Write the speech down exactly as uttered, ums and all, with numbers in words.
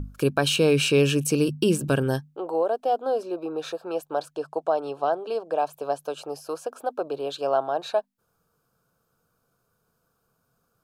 скрепощающая жителей Истборна. Город и одно из любимейших мест морских купаний в Англии в графстве Восточный Суссекс на побережье Ла-Манша